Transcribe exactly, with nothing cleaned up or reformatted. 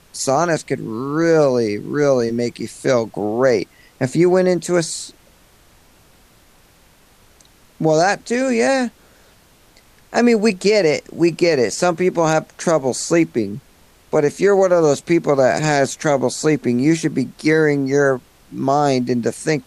saunas could really, really make you feel great. If you went into a... Well, that too, yeah. I mean, we get it. We get it. Some people have trouble sleeping. But if you're one of those people that has trouble sleeping, you should be gearing your mind into think